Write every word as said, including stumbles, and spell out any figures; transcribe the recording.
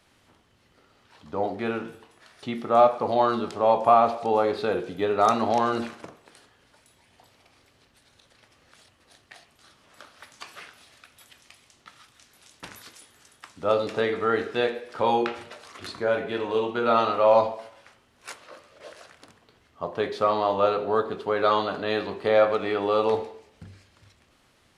Don't get it, keep it off the horns if at all possible. Like I said, if you get it on the horns, doesn't take a very thick coat. Just got to get a little bit on it all. I'll take some, I'll let it work its way down that nasal cavity a little.